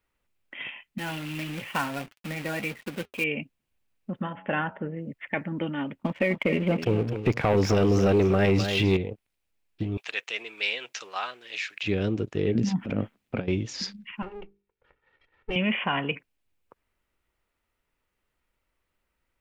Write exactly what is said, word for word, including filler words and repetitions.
Não, nem me fala. Melhor isso do que os maus tratos e ficar abandonado, com certeza. Sim, ficar usando os animais de, de entretenimento lá, né? Judiando deles pra, pra isso. Nem me fale.